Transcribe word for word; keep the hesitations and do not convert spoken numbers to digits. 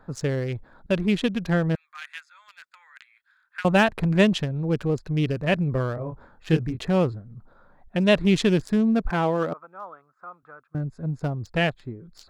necessary that he should determine by his own authority how that convention, which was to meet at Edinburgh, should be chosen, and that he should assume the power of annulling some judgments and some statutes.